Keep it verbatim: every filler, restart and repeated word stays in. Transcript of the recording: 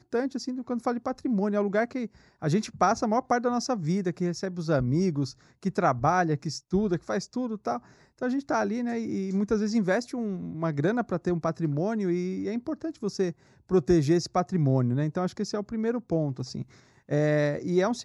importante, assim, quando fala de patrimônio. É o lugar que a gente passa a maior parte da nossa vida, que recebe os amigos, que trabalha, que estuda, que faz tudo e tal. Então, a gente está ali, né, e muitas vezes investe um, uma grana para ter um patrimônio e é importante você proteger esse patrimônio, né? Então, acho que esse é o primeiro ponto, assim. É, e é um